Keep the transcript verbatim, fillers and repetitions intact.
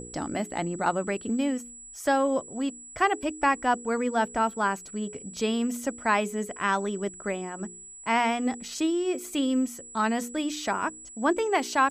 don't miss any Bravo breaking news. So we kind of pick back up where we left off last week. James surprises Allie with Graham, and she seems honestly shocked. One thing that shocked